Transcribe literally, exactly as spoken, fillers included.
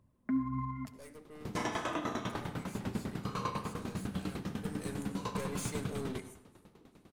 Like the in Galician only.